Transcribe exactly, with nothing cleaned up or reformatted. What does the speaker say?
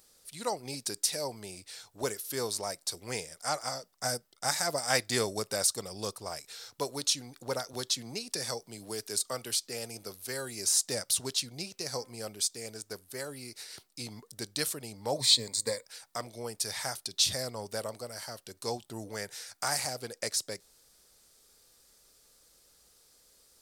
You don't need to tell me what it feels like to win. I I I, I have an idea what that's going to look like. But what you what I, what you need to help me with is understanding the various steps. What you need to help me understand is the very em, the different emotions that I'm going to have to channel, that I'm going to have to go through when I have an expectation